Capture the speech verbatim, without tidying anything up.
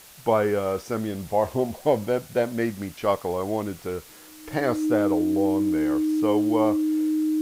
by uh, Semyon Varlamov. That, that made me chuckle. I wanted to pass that along there. So, uh,